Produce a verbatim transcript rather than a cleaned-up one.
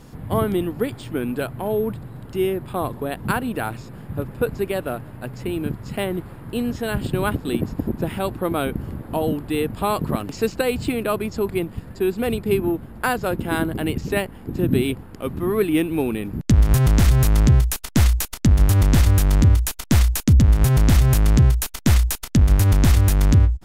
I'm in Richmond at Old Deer Park, where Adidas have put together a team of ten international athletes to help promote Old Deer Park Run. So stay tuned, I'll be talking to as many people as I can, and it's set to be a brilliant morning.